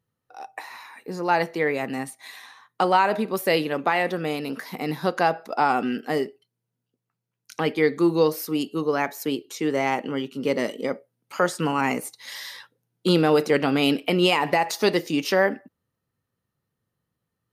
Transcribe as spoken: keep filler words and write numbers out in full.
uh, there's a lot of theory on this. A lot of people say, you know, buy a domain and, and hook up um, a, like your Google suite, Google Apps suite to that, and where you can get a your personalized email with your domain. And yeah, that's for the future.